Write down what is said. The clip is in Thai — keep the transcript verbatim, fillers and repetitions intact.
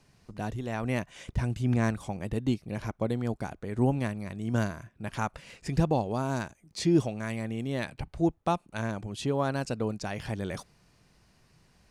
สัปดาห์ที่แล้วเนี่ยทางทีมงานของ Addict นะครับก็ได้มีโอกาสไปร่วมงานงานนี้มานะครับซึ่งถ้าบอกว่าชื่อของงานงานนี้เนี่ยถ้าพูดปั๊บอ่าผมเชื่อว่าน่าจะโดนใจใครหลายๆ